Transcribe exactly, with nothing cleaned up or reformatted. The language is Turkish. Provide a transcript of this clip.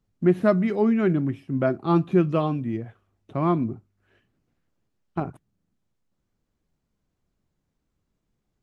Mesela bir oyun oynamıştım ben, Until Dawn diye. Tamam mı? Ha,